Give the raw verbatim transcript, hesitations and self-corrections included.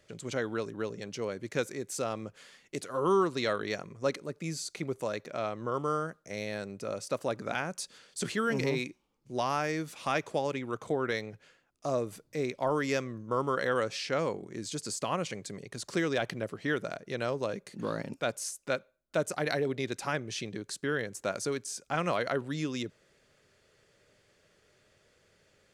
which I really, really enjoy because it's um it's early R E M. Like like these came with like uh, Murmur and uh, stuff like that. So hearing mm-hmm. a live, high quality recording of a R E M Murmur era show is just astonishing to me because clearly I could never hear that. You know, like right. That's that that's I, I would need a time machine to experience that. So it's I don't know. I, I really.